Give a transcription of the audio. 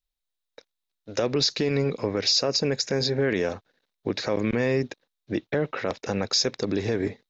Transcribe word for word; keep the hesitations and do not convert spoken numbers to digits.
Double skinning over such an extensive area would have made the aircraft unacceptably heavy.